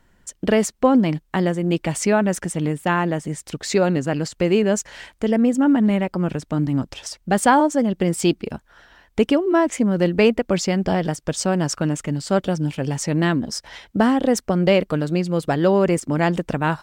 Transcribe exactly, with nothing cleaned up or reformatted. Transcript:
responden a las indicaciones que se les da, a las instrucciones, a los pedidos, de la misma manera como responden otros. Basados en el principio de que un máximo del veinte por ciento de las personas con las que nosotros nos relacionamos va a responder con los mismos valores, moral de trabajo